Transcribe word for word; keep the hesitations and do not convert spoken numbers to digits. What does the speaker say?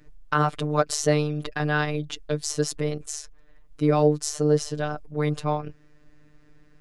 After what seemed an age of suspense, the old solicitor went on.